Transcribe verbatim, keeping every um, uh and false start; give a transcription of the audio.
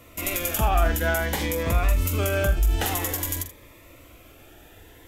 Hard down here, I swear.